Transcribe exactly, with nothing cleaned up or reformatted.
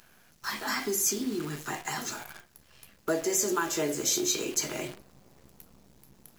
Like, I haven't seen you in forever. But this is my transition shade today.